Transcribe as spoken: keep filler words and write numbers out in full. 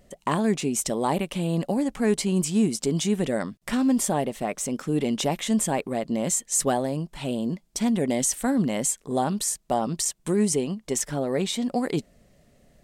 Allergies to lidocaine or the proteins used in Juvederm. Common side effects include injection site redness, swelling, pain, tenderness, firmness, lumps, bumps, bruising, discoloration, or itch.